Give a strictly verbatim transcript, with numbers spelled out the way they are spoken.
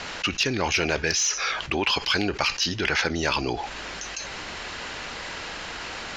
soutiennent leur jeune abbesse, d'autres prennent le parti de la famille Arnaud.